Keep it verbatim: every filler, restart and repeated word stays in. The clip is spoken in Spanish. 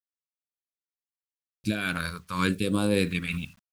Claro, todo el tema de, de venir.